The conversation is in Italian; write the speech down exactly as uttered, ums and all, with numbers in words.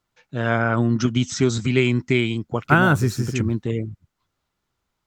uh, un giudizio svilente in qualche ah, modo, sì, semplicemente... Sì, sì.